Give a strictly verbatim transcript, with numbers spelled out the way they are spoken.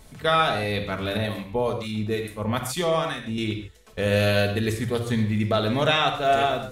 e parleremo un po' di idee di formazione, di, eh, delle situazioni di Dybala e Morata,